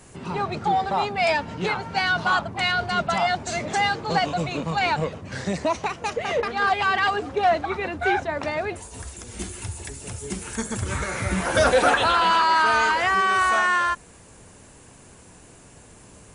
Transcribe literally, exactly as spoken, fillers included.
You'll be calling me ma'am. Give us down by the pound, not by Amsterdam, so let the beat slam. Y'all, y'all, that was good. You get a t-shirt, man. We... ah, yeah.